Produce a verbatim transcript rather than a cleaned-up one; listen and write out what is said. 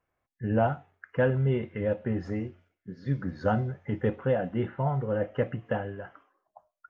Là, calmé et apaisé, Zhuge Zhan était prêt à défendre la capitale.